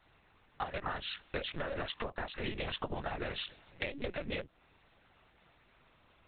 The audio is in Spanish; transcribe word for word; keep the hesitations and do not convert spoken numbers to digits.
Además, es una de las pocas líneas comunales en Independiente.